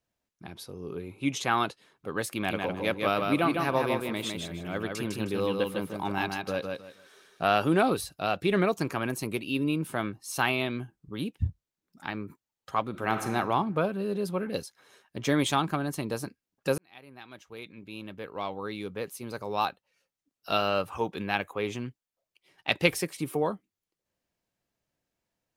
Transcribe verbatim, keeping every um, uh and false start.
Absolutely. Huge talent, but risky medical. medical. Yep. Yep. Uh, we, don't we don't have all the information, information there. You know, every, every team's going to be a little different, different on that, but, but uh, who knows? Uh, Peter Middleton coming in saying good evening from Siam Reap. I'm probably pronouncing that wrong, but it is what it is. Uh, Jeremy Sean coming in saying doesn't doesn't adding that much weight and being a bit raw worry you a bit. Seems like a lot of hope in that equation. At pick sixty-four,